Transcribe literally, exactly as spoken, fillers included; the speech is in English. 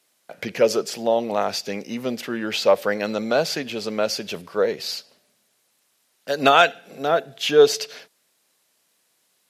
because it's long-lasting, even through your suffering. And the message is a message of grace. And not, not just